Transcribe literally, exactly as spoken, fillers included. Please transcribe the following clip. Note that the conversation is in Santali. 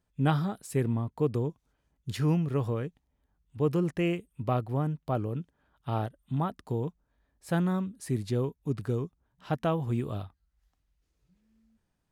ᱱᱟᱦᱟᱜ ᱥᱮᱨᱢᱟ ᱠᱚᱫᱚ ᱡᱷᱩᱢ ᱨᱚᱦᱚᱭ ᱵᱚᱫᱚᱞᱛᱮ ᱵᱟᱜᱣᱟᱱ ᱯᱟᱞᱚᱱ ᱟᱨ ᱢᱟᱫ ᱠᱚ ᱥᱟᱱᱟᱢ ᱥᱤᱨᱡᱟᱹᱣ ᱩᱫᱽᱜᱟᱹᱣ ᱦᱟᱛᱟᱣ ᱦᱩᱭᱩᱜᱼᱟ ᱾